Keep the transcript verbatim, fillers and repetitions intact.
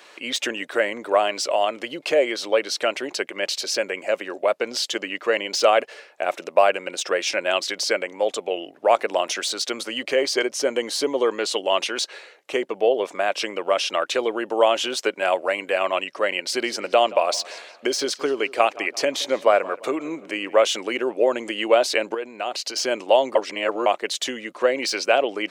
Eastern Ukraine grinds on. The U K is the latest country to commit to sending heavier weapons to the Ukrainian side. After the Biden administration announced it's sending multiple rocket launcher systems, the U K said it's sending similar missile launchers capable of matching the Russian artillery barrages that now rain down on Ukrainian cities in the Donbass. This has clearly caught the attention of Vladimir Putin, the Russian leader, warning the U S and Britain not to send long-range rockets to Ukraine. He says that'll lead